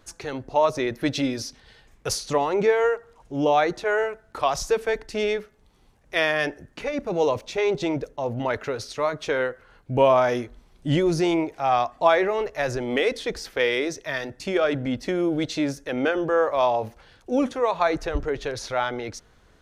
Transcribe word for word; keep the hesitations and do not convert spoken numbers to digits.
composite, which is stronger, lighter, cost-effective, and capable of changing of microstructure by using uh, iron as a matrix phase and T I B two, which is a member of ultra-high temperature ceramics.